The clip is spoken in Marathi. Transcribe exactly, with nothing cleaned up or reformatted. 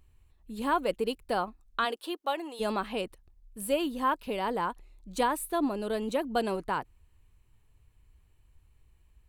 ह्या व्यतिरिक्त आणखी पण नियम आहेत जे ह्या खेळाला जास्त मनोरंजक बनवतात.